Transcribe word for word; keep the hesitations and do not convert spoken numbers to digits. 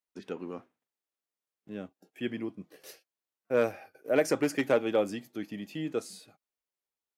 sich darüber. Ja, vier Minuten. Äh, Alexa Bliss kriegt halt wieder einen Sieg durch D D T. Das